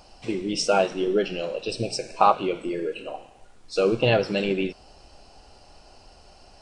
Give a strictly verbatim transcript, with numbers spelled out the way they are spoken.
we resize the original, it just makes a copy of the original. So we can have as many of these